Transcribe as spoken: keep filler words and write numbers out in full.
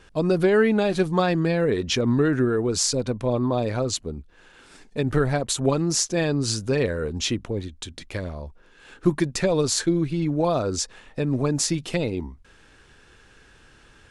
On the very night of my marriage, a murderer was set upon my husband. And perhaps one stands there," and she pointed to Tikal, "who could tell us who he was and whence he came."